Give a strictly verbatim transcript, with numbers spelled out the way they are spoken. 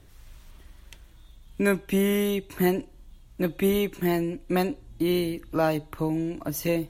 Nupi hmanh manh i Laiphung a si.